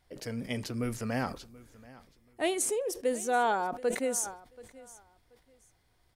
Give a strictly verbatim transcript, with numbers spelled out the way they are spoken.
and, and to move them out. I mean, it seems bizarre because